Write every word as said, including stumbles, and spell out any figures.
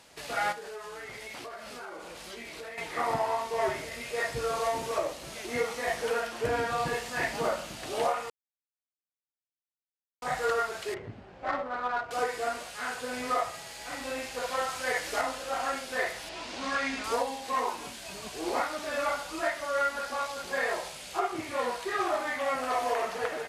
Back to the ring, he puts now. She's saying, come on, boy, can you get to the long blow? You get to the turn on this next one. One better of the team. Down the hard play comes Anthony Rupp. Underneath the front leg, down to the hind leg. Three full bones. Rounds it up, flicker over the top of the tail. Up he goes, still a big one up on the